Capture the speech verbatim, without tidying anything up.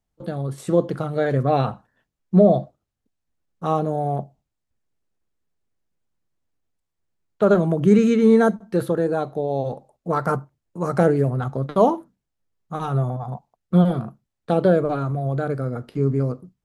点を絞って考えれば、もう、あの、例えばもうギリギリになってそれがこう、わか、わかるようなこと、あの、うん、例えばもう誰かが急病